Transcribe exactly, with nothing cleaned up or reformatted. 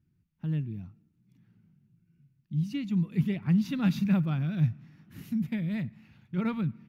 할렐루야. 이제 좀 이게 안심하시나 봐요. 근데 여러분